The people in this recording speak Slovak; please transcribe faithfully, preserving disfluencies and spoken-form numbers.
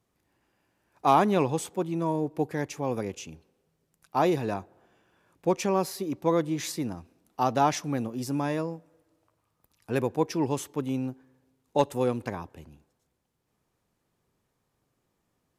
A anjel Hospodinov pokračoval v reči. Aj hľa, počala si i porodíš syna a dáš mu meno Izmael, lebo počul Hospodin o tvojom trápení.